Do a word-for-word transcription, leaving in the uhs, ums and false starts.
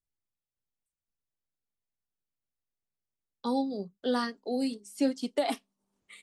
Ồ, là ui siêu trí tuệ.